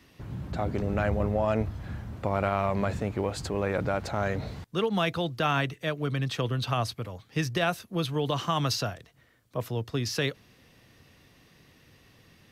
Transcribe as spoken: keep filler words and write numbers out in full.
talking to nine one one, but um, I think it was too late at that time. Little Michael died at Women and Children's Hospital. His death was ruled a homicide. Buffalo police say